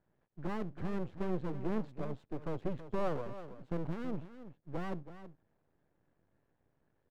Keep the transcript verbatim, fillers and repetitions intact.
God turns things against us because he's for us. Sometimes God